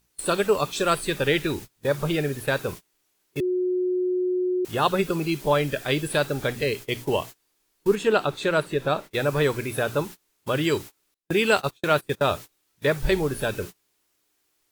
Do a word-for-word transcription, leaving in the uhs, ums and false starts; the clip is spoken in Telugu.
సగటు అక్షరాస్యత రేటు డెబ్బై ఎనిమిది శాతం, యాభై తొమ్మిది పాయింట్ ఐదు శాతం కంటే ఎక్కువ. పురుషుల అక్షరాస్యత ఎనభై ఒకటి శాతం మరియు స్త్రీల అక్షరాస్యత డెబ్బై మూడు శాతం.